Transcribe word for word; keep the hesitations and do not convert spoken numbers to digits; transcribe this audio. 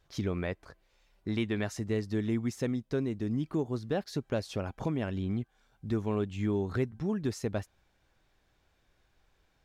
kilomètres. Les deux Mercedes de Lewis Hamilton et de Nico Rosberg se placent sur la première ligne, devant le duo Red Bull de Sébastien